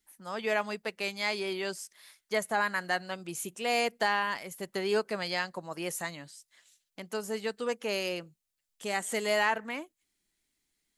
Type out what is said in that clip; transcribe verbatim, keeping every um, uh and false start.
¿no? Yo era muy pequeña y ellos ya estaban andando en bicicleta, este, te digo que me llevan como diez años. Entonces yo tuve que, que acelerarme